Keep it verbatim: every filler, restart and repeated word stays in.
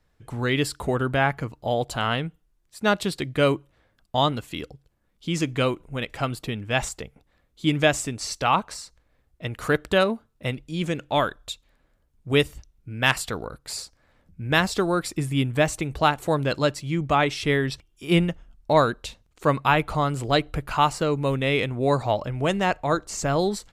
greatest quarterback of all time, he's not just a GOAT on the field. He's a GOAT when it comes to investing. He invests in stocks and crypto and even art with Masterworks. Masterworks is the investing platform that lets you buy shares in art from icons like Picasso, Monet, and Warhol. And when that art sells,